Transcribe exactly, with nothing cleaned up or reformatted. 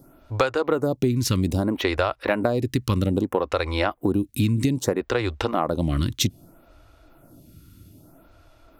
ബദബ്രത pain സംവിധാനം ചെയ്ത രണ്ടായിരത്തി പന്ത്രണ്ടിൽ പുറത്തിറങ്ങിയ ഒരു ഇന്ത്യൻ ചരിത്ര യുദ്ധ നാടകമാണ് ചിറ്റൂർ.